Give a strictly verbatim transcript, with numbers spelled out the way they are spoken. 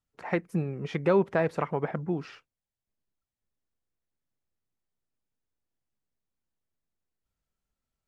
حته مش الجو بتاعي بصراحه، ما بحبوش.